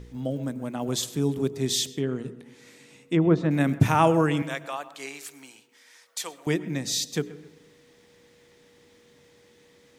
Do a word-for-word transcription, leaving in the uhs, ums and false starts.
moment when I was filled with His Spirit. It was an empowering that God gave me to witness, to